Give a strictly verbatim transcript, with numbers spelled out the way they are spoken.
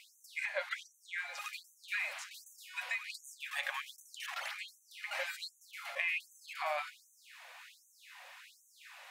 Yeah, but you know, fans, the thing is, you think I'm because you pay, uh,